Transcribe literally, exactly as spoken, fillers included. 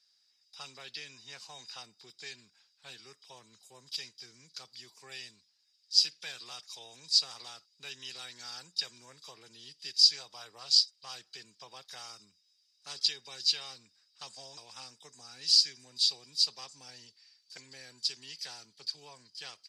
ท่านไบเดนเรียกร้องท่านปูตินให้ลดผ่อนความเข่งตึงกับยูเครนสิบแปดรัฐของสหรัฐได้มีรายงานจำนวนกรณีติดเชื้อไวรัสหลายเป็นประวัติการอาเซอร์ไบจานรับรองเอาห่างกฎหมายสื่อมวลชนฉบับใหม่ทั้งแม้นจะมีการประท้วงจาก